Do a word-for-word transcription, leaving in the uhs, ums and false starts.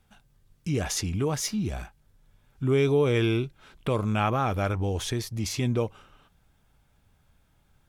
Y así lo hacía. Luego él tornaba a dar voces, diciendo: